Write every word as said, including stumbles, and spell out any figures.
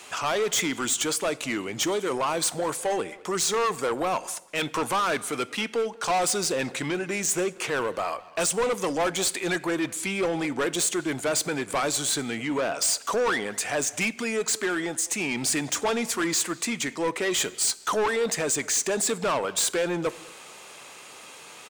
High achievers just like you enjoy their lives more fully, preserve their wealth, and provide for the people, causes, and communities they care about. As one of the largest integrated fee-only registered investment advisors in the U S, Corient has deeply experienced teams in twenty-three strategic locations. Corient has extensive knowledge spanning the